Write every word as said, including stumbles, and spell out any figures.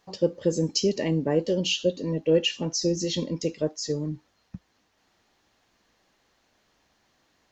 repräsentiert einen weiteren Schritt in der deutsch-französischen Integration.